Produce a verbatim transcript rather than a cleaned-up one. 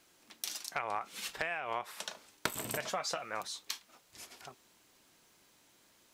Alright, power off. Let's try something else.